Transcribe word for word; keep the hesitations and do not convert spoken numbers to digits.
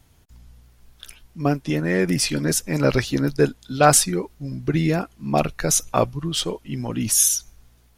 Mantiene ediciones en las regiones del Lacio, Umbría, Marcas, Abruzzo y Molise.